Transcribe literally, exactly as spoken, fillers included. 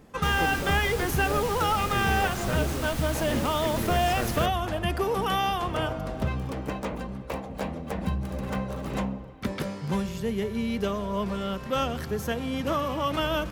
مجده عید آمد، وقت سعید آمد.